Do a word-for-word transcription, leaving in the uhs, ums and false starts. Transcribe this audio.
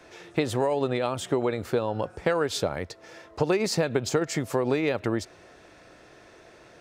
his role in the Oscar-winning film Parasite. Police had been searching for Lee after